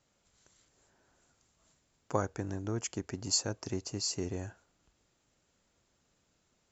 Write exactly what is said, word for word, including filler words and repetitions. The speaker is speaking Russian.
папины дочки пятьдесят третья серия